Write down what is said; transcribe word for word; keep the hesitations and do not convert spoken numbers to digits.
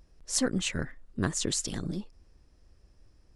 "Certain sure, Master Stanley."